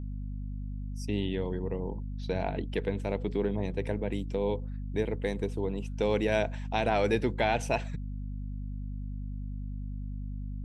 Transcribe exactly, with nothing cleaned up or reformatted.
Sí, obvio, bro. O sea, hay que pensar a futuro. Imagínate que Alvarito de repente sube una historia, Arao de tu casa.